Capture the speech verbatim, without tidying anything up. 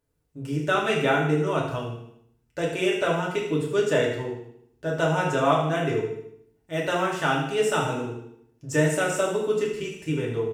गीता में ज्ञान ॾिनो अथऊं त केरु तव्हां खे कुझु बि चए थो त तव्हां जवाब न ॾियो ऐं तव्हां शांतीअ सां हलो जंहिं सां सभु कुझु ठीक थी वेंदो।